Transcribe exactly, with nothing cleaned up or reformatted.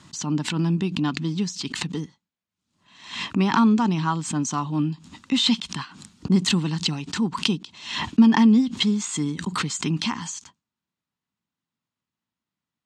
brusande från en byggnad vi just gick förbi. Med andan i halsen sa hon: ursäkta, ni tror väl att jag är tokig, men är ni P C och Kristin Cast?